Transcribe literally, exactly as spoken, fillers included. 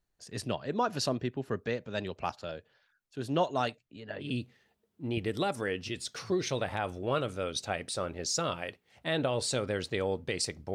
It's not. It might for some people for a bit, but then you'll plateau. So it's not like, you know, he needed leverage. It's crucial to have one of those types on his side. And also there's the old basic